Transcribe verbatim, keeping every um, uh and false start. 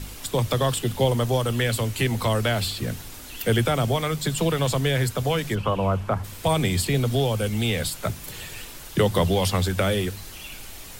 kaksituhattakaksikymmentäkolme vuoden mies on Kim Kardashian. Eli tänä vuonna nyt sit suurin osa miehistä voikin sanoa, että panisin vuoden miestä. Joka vuosihan sitä ei